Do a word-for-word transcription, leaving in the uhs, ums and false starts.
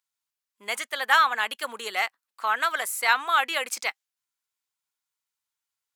நிஜத்துல தான் அவனை அடிக்க முடியல, கனவுல செம்ம அடி அடிச்சிட்டேன்.